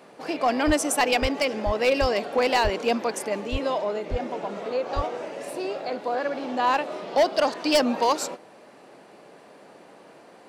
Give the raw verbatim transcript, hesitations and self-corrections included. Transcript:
No necesariamente el modelo de escuela de tiempo extendido o de tiempo completo, sí el poder brindar otros tiempos